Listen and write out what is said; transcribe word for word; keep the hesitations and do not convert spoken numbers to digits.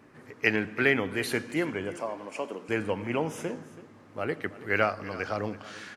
En el pleno de septiembre, ya estábamos nosotros, del dos mil once, ¿vale? Que era, nos dejaron